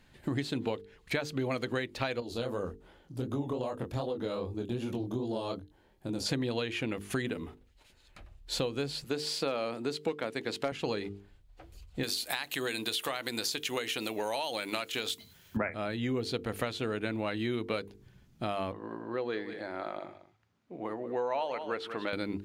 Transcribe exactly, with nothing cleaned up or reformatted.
recent book, which has to be one of the great titles ever, The Google Archipelago, the Digital Gulag, and the Simulation of Freedom. So this this uh, this book, I think especially, is accurate in describing the situation that we're all in, not just right. uh, you as a professor at N Y U, but uh, really uh, we're, we're all at risk from it. And